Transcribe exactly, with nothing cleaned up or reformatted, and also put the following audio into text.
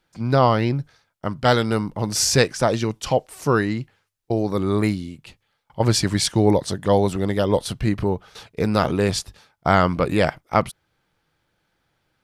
nine and Bellingham on six. That is your top three for the league. Obviously, if we score lots of goals, we're going to get lots of people in that list. Um, but yeah, absolutely.